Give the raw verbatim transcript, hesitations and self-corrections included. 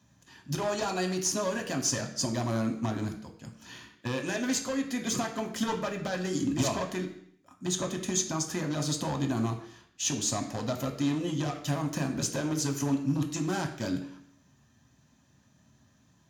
Dra gärna i mitt snöre kan jag säga, som gammal marionettdocka. Eh, nej, men vi ska ju till, du snackar om klubbar i Berlin. Vi, ja. ska till, vi ska till Tysklands trevligaste stad i denna tjosan-podd. Därför att det är nya karantänbestämmelser från Nutimäkel.